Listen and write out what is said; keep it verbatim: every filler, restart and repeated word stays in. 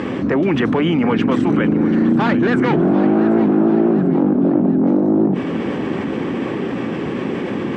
Te unge pe inimă și pe suflet. Hai, let's go!